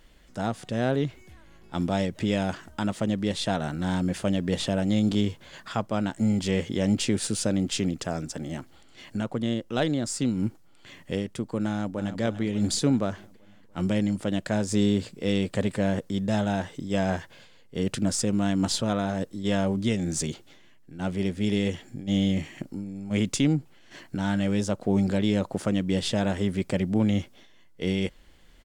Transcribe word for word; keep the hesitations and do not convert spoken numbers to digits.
Taafu tayari ambaye pia anafanya biashara na amefanya biashara nyingi hapa na nje ya nchi, hususan nchini Tanzania. Na kwenye line ya simu e, tuko na Bwana Gabriel Msumba ambaye ni mfanyakazi e, katika idara ya e, tunasema masuala ya ujenzi, na vile vile ni mhitimu na anaweza kuingalia kufanya biashara hivi karibuni. E,